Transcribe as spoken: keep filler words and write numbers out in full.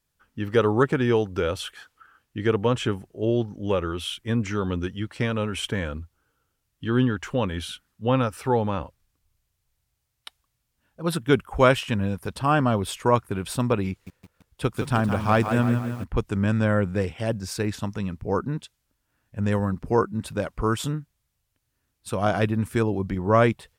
You've got a rickety old desk. You got a bunch of old letters in German that you can't understand. You're in your twenties. Why not throw them out? That was a good question, and at the time I was struck that if somebody took the time to hide them and put them in there, they had to say something important, and they were important to that person. So I, I didn't feel it would be right